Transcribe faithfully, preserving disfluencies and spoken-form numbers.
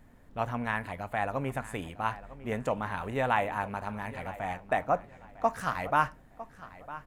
เราทำงานขายกาแฟเราก็มีศักดิ์ศรีป่ะเรียนจบมหาวิทยาลัยมาทำงานขายกาแฟแต่ก็ก็ขายป่ะก็ขายป่ะ